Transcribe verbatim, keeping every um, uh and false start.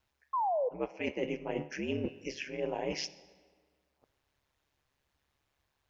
I'm afraid that if my dream is realized,